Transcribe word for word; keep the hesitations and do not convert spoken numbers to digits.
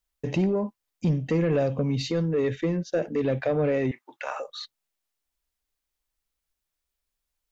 Legislativo integra la Comisión de Defensa de la Cámara de Diputados.